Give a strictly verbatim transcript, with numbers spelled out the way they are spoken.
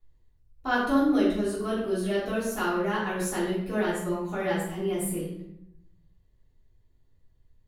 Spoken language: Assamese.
পাটন মধ্যযুগত গুজৰাটৰ চাৱড়া আৰু চালুক্য ৰাজবংশৰ ৰাজধানী আছিল।